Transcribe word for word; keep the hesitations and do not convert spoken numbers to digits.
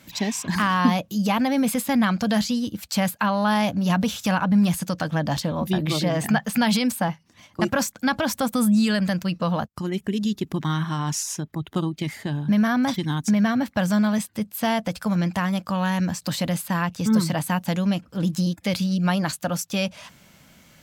včas. A já nevím, jestli se nám to daří včas, ale já bych chtěla, aby mě se to takhle dařilo, Výborně. takže snažím se. Naprosto, naprosto to sdílím, ten tvůj pohled. Kolik lidí ti pomáhá s podporou těch my máme, třináct? My máme v personalistice teďko momentálně kolem sto šedesát, sto šedesát sedm hmm. lidí, kteří mají na starosti